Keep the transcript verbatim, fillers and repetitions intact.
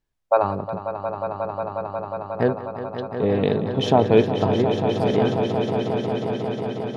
بلعب على طول. حلو. آه، نخش على طريقة التحضير سريعا.